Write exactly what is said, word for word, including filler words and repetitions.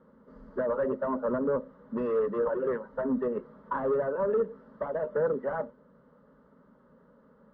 La verdad que estamos hablando de, de valores bastante agradables para hacer ya